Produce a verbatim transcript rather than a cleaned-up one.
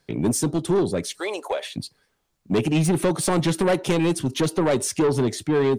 Then simple tools like screening questions. Make it easy to focus on just the right candidates with just the right skills and experience.